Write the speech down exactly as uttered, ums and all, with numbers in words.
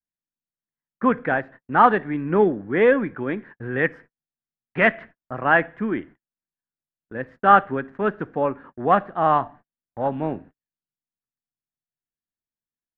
Good, guys. Now that we know where we're going, let's get right to it. Let's start with, first of all, what are hormones?